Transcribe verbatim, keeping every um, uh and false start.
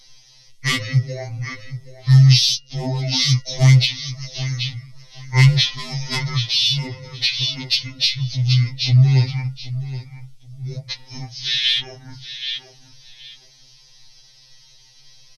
Everyone who's thoroughly acquainted and who has sensitively observed would have shown